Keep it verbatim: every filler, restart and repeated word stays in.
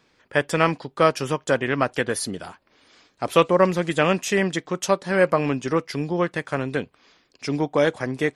베트남 국가 주석 자리를 맡게 됐습니다. 앞서 또럼서 기장은 취임 직후 첫 해외 방문지로 중국을 택하는 등 중국과의 관계